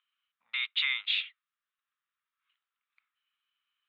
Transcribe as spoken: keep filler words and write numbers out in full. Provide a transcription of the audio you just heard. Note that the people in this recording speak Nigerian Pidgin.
dey change.